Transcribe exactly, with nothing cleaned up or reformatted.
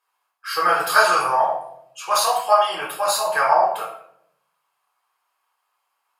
Chemin de Treize Vents, soixante-trois mille trois cent quarante